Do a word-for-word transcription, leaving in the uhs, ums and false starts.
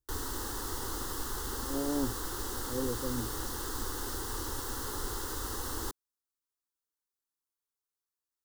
اه ايوه تمام.